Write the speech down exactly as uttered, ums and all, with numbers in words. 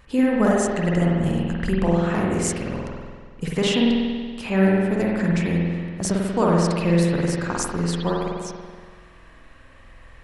Here was evidently a people highly skilled, efficient, caring for their country as a florist cares for his costliest orchids.